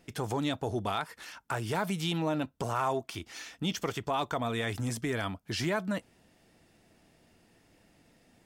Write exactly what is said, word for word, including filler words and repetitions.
to vonia po hubách a ja vidím len plávky. Nič proti plávkam, ale ja ich nezbieram. Žiadne